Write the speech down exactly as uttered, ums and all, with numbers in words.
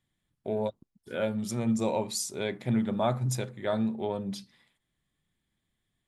und ähm, sind dann so aufs äh, Kendrick Lamar Konzert gegangen und